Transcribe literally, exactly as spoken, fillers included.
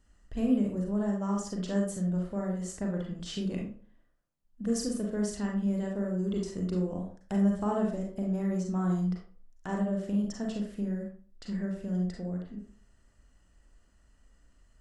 paid it with what I lost to Judson before I discovered him cheating. This was the first time he had ever alluded to the duel, and the thought of it in Mary's mind added a faint touch of fear to her feeling toward him.